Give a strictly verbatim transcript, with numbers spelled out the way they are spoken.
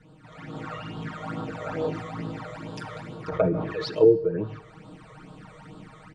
The pipe is open.